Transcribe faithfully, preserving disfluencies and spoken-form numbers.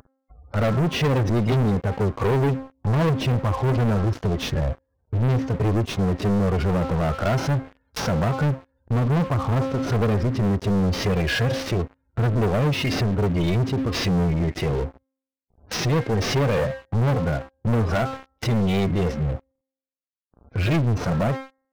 Рабочее разведение такой крови мало чем похоже на выставочное. Вместо привычного темно-рыжеватого окраса собака могла похвастаться выразительно темно-серой шерстью, разливающейся в градиенте по всему ее телу. Светло-серая морда, но зад темнее бездны. Жизнь собак